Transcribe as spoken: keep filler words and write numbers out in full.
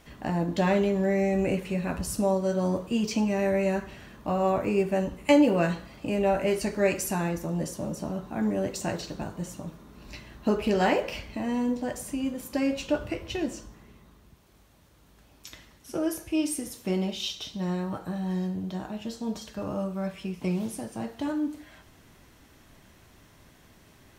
um, dining room, if you have a small little eating area, or even anywhere, you know, it's a great size on this one. So I'm really excited about this one. Hope you like, and let's see the staged up pictures. So this piece is finished now, and uh, I just wanted to go over a few things as I've done.